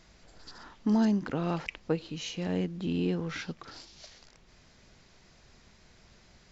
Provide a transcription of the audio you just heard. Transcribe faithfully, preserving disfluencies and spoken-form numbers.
майнкрафт похищает девушек